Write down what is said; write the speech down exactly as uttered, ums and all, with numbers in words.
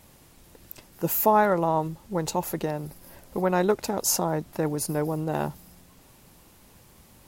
The fire alarm went off again, but when I looked outside there was no one there.